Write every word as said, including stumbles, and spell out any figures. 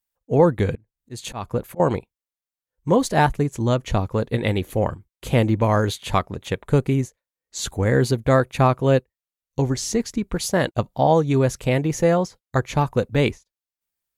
or good is chocolate for me. Most athletes love chocolate in any form. Candy bars, chocolate chip cookies, squares of dark chocolate. Over sixty percent of all U S candy sales are chocolate-based.